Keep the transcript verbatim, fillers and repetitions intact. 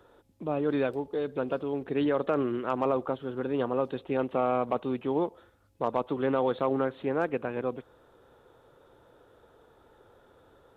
Bai, hori da, guk plantatu dugun kereila hortan hamalau kasu ezberdin, hamalau testigantza batu ditugu, ba, batzuk lehenago ezagunak zienak, eta gero